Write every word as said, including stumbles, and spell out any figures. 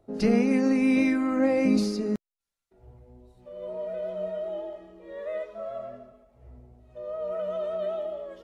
Daily races.